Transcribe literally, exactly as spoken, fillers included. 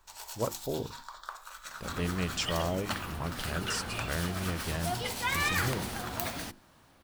What for? That they may try, come against, bury me again into him.